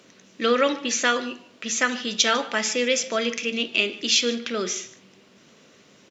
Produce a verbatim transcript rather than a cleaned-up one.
Lorong Pisang Pisang Hijau, Pasir Ris Polyclinic and Yishun Close.